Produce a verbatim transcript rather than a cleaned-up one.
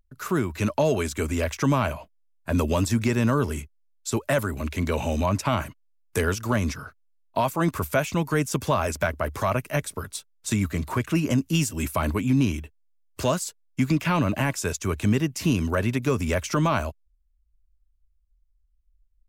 crew can always go the extra mile, and the ones who get in early so everyone can go home on time. There's Grainger, offering professional-grade supplies backed by product experts so you can quickly and easily find what you need. Plus, you can count on access to a committed team ready to go the extra mile.